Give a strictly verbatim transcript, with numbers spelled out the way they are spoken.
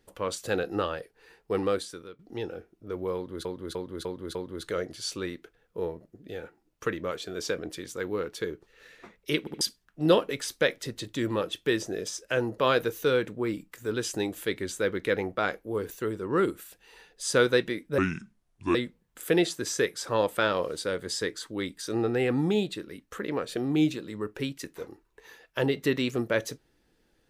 past ten at night, when most of the, you know, the world was old, was old, was old, was old, was going to sleep, or, yeah, pretty much in the seventies they were too. It was not expected to do much business, and by the third week, the listening figures they were getting back were through the roof. So they be, they, they finished the six half hours over six weeks, and then they immediately, pretty much immediately repeated them, and it did even better